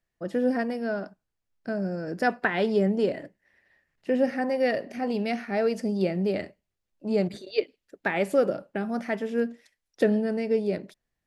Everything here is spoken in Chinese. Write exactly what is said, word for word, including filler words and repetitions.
我就是它那个呃叫白眼脸，就是它那个它里面还有一层眼脸，眼皮白色的，然后它就是睁着那个眼皮。